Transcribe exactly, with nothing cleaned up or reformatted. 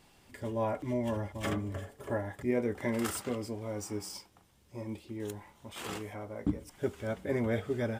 A lot more on the crack. The other kind of disposal has this end here. I'll show you how that gets hooked up. Anyway, we got a